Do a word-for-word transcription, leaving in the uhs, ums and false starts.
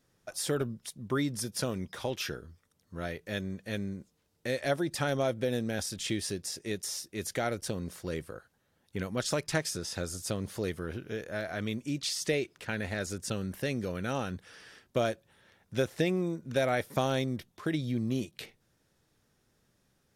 sort of breeds its own culture, right? And and every time I've been in Massachusetts, it's it's got its own flavor. You know, much like Texas has its own flavor. I mean, each state kind of has its own thing going on. But the thing that I find pretty unique